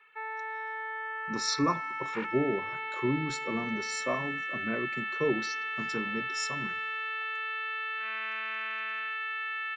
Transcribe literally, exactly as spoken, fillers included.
The sloop of war cruised along the South American coast until mid-summer.